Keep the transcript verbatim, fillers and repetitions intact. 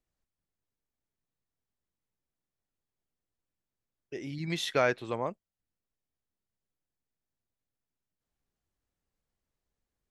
E, iyiymiş gayet o zaman.